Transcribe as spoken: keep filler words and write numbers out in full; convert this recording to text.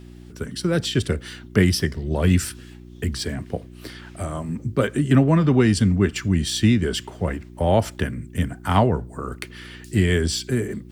thing. So that's just a basic life example. Um, but, you know, one of the ways in which we see this quite often in our work is uh,